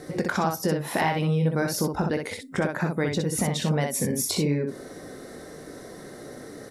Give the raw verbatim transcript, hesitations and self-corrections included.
the cost of adding universal public drug coverage of essential medicines to